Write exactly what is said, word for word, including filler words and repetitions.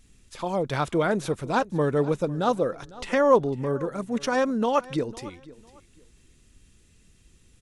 It's hard to have to answer for that murder with another, a terrible murder of which I am not guilty.